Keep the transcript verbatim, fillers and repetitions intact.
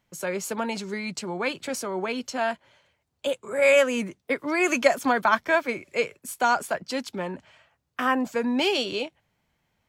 So if someone is rude to a waitress or a waiter, it really, it really gets my back up. It, it starts that judgment. And for me,